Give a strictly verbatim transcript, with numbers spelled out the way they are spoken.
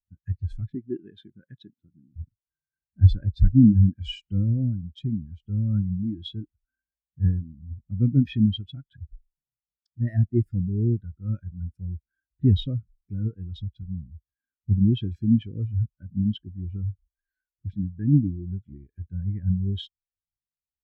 at jeg faktisk ikke ved, hvad jeg skal gøre af den taknemmelighed. Altså, at taknemmeligheden er større end tingene, er større end livet selv. Øhm, og hvem siger man så tak til? Hvad er det for noget, der gør, at man får, bliver så glad eller så taknemmelig? Og det modsatte findes jo også, at mennesker bliver så fuldstændig vanvittigt ulykkelige, at der ikke er noget